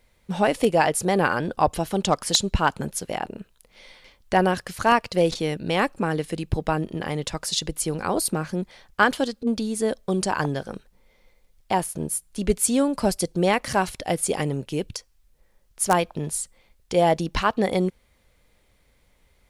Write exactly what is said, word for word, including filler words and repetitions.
häufiger als Männer an, Opfer von toxischen Partnern zu werden. Danach gefragt, welche Merkmale für die Probanden eine toxische Beziehung ausmachen, antworteten diese unter anderem: Erstens, die Beziehung kostet mehr Kraft, als sie einem gibt. Zweitens, der die Partnerin